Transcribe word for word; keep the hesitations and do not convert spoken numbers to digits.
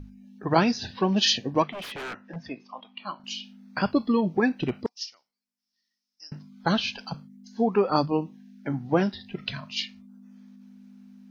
Rise from the rocking chair and sits on the couch. Apple Bloom went to the bookshop and fetched a photo album and went to the couch.